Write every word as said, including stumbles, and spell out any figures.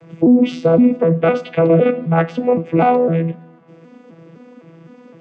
seven for best color, maximum flowering.